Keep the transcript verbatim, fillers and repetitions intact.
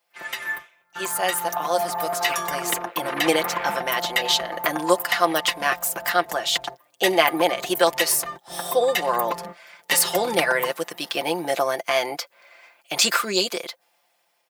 He says that all of his books take place in a minute of imagination, and look how much Max accomplished in that minute. He built this whole world, this whole narrative with a beginning, middle, and end, and he created